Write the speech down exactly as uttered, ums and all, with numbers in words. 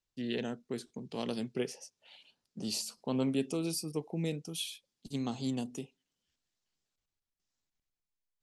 y era pues con todas las empresas. Listo. Cuando envié todos estos documentos, imagínate